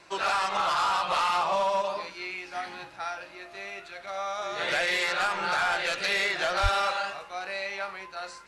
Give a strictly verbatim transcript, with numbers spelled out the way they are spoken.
महाबाहो धार्यते जगत्